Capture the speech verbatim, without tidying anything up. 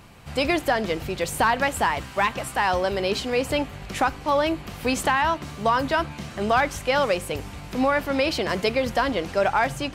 Digger's Dungeon features side-by-side, bracket-style elimination racing, truck pulling, freestyle, long jump, and large-scale racing. For more information on Digger's Dungeon, go to R C